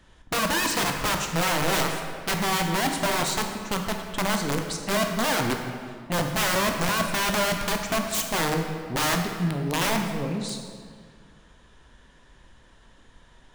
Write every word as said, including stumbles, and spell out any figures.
Well, these had approached my wife, and had once more set the trumpet to his lips, and heard, and heard my father approach from the school, read in a loud voice,